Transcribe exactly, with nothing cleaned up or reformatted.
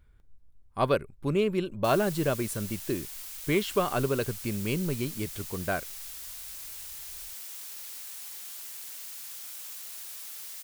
அவர் புனேவில் பாலாஜிராவை சந்தித்து பேஷ்வா அலுவலகத்தின் மேன்மையை ஏற்றுக்கொண்டார்.